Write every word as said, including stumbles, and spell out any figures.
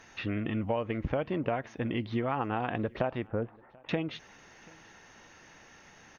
involving thirteen ducks, an iguana, and a platypus changed